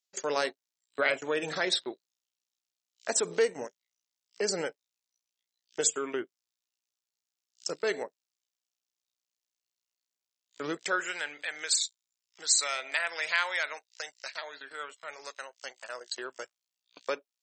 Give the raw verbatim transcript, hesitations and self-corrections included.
for like graduating high school. That's a big one, isn't it, Mister Luke? It's a big one. Luke Turgeon and, and Miss Miss uh, Natalie Howie. I don't think the Howies are here. I was trying to look. I don't think Natalie's here, but but